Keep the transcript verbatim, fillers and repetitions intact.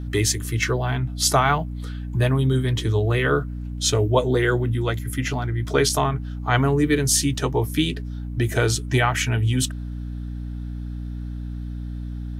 basic feature line style. Then we move into the layer. So what layer would you like your feature line to be placed on? I'm gonna leave it in C topo feet because the option of use